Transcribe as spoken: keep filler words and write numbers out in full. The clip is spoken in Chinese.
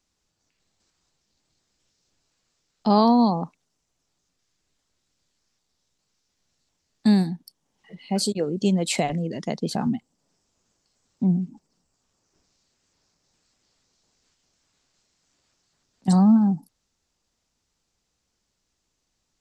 哦，嗯，还是有一定的权利的在这上面。嗯。哦。